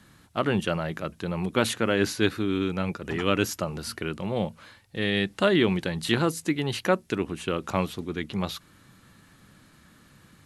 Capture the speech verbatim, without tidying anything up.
あるんじゃないかっていうのは昔から エスエフ なんかで言われてたんですけれども、えー、太陽みたいに自発的に光ってる星は観測できます。